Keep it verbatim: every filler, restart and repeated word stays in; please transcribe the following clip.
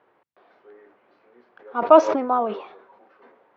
опасный малый